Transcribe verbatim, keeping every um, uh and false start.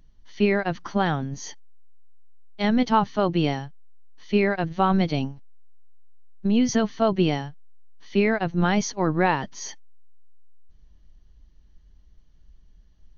fear of clowns. Emetophobia, fear of vomiting. Musophobia, fear of mice or rats.